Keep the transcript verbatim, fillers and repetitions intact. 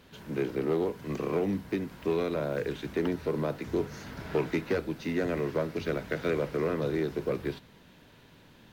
Desde luego rompen todo la, el sistema informático, porque es que acuchillan a los bancos y a las cajas de Barcelona, Madrid, de cualquier